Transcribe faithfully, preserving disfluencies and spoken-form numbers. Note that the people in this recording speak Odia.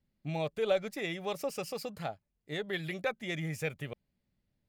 ମତେ ଲାଗୁଚି ଏଇ ବର୍ଷ ଶେଷ ସୁଦ୍ଧା ଏ ବିଲ୍ଡିଂଟା ତିଆରି ହେଇସାରିଥିବ ।